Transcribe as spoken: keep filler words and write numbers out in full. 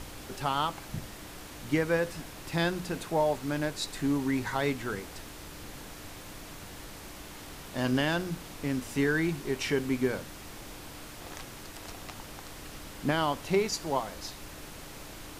the top. Give it ten to twelve minutes to rehydrate. And then, in theory, it should be good. Now, taste-wise,